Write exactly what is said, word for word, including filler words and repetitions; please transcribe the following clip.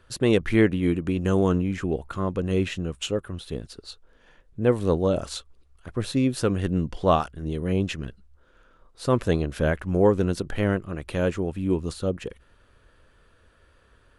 This may appear to you to be no unusual combination of circumstances. Nevertheless, I perceive some hidden plot in the arrangement. Something, in fact, more than is apparent on a casual view of the subject.